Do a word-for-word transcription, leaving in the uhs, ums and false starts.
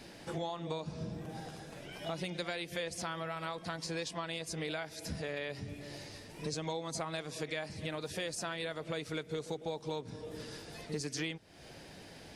Won, but I think the very first time I ran out, thanks to this man here to my left, uh, there's a moment I'll never forget. You know, the first time you ever play for Liverpool Football Club is a dream.